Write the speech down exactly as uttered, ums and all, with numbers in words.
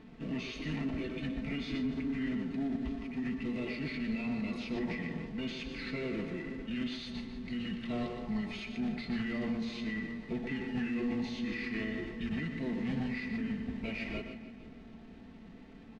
Puścimy taki prezentuje Bóg, który towarzyszy nam na co dzień, bez przerwy. Jest delikatny, współczujący, opiekujący się i my powinniśmy naśladować.